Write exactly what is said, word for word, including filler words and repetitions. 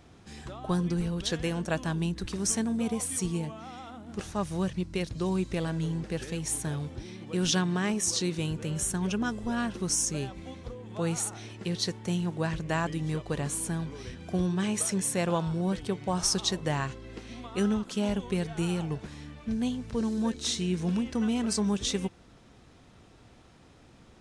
Quando eu te dei um tratamento que você não merecia, por favor, me perdoe pela minha imperfeição. Eu jamais tive a intenção de magoar você, pois eu te tenho guardado em meu coração com o mais sincero amor que eu posso te dar. Eu não quero perdê-lo, nem por um motivo, muito menos um motivo